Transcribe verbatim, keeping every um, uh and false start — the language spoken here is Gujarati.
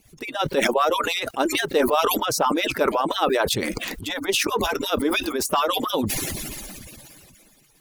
ગણપતિના તહેવારોને અન્ય તહેવારોમાં સામેલ કરવામાં આવ્યા છે, જે વિશ્વભરના વિવિધ વિસ્તારોમાં